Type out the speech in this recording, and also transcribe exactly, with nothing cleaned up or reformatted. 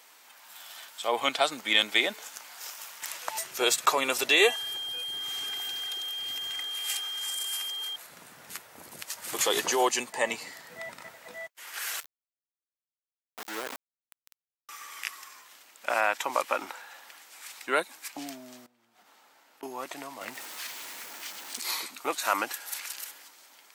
So our hunt hasn't been in vain. First coin of the day. Looks like a Georgian penny. Right. Uh, Tombat button. You reckon? Ooh. Ooh, I don't know, mind. Looks hammered.